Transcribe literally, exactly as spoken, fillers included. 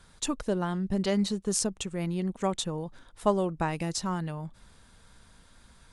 took the lamp and entered the subterranean grotto, followed by Gaetano.